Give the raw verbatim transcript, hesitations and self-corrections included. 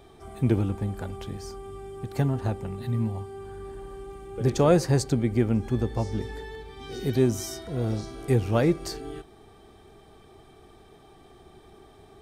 in developing countries. It cannot happen anymore. But the choice has to be given to the public. It is uh, a right